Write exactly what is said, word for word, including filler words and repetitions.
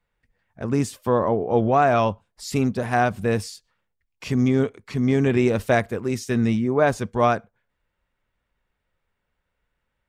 at least for a, a while, seemed to have this commu- community effect, at least in the U S. It brought